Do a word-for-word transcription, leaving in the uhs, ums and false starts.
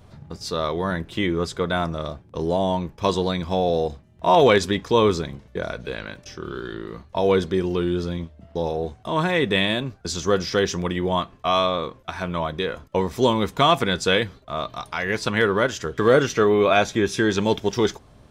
Let's, uh, we're in queue. Let's go down the, the long, puzzling hole. Always be closing. God damn it. True. Always be losing. Lol. Oh, hey, Dan. This is registration. What do you want? Uh, I have no idea. Overflowing with confidence, eh? Uh, I guess I'm here to register. To register, we will ask you a series of multiple choice questions.